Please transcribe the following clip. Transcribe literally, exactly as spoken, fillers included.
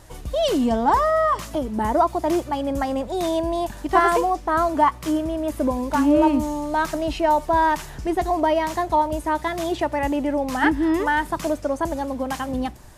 Iyalah. Eh baru aku tadi mainin-mainin ini. Itu kamu tahu nggak ini nih sebongkah hmm. lemak nih shopper. Bisa kamu bayangkan kalau misalkan nih shopper ada di rumah mm-hmm. masak terus-terusan dengan menggunakan minyak